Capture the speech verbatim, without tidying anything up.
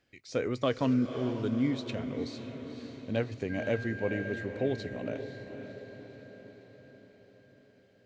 So it was like on all the news channels and everything, everybody was reporting on it.